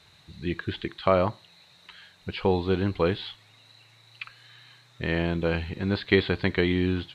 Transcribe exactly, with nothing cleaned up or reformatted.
the acoustic tile, which holds it in place. And uh, in this case, I think I used